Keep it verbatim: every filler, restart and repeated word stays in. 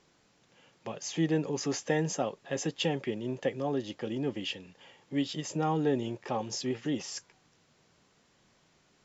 but Sweden also stands out as a champion in technological innovation which it's now learning comes with risks